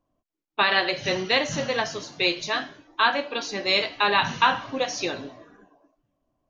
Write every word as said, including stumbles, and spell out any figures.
Para defenderse de la sospecha, ha de proceder a la abjuración.